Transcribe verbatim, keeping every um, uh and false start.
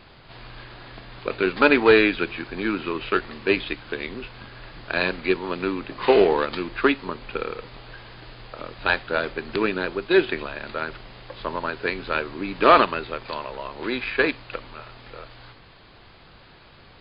But there's many ways that you can use those certain basic things and give them a new decor, a new treatment. Uh, uh, in fact, I've been doing that with Disneyland. I've some of my things I've redone them as I've gone along, reshaped them. Uh,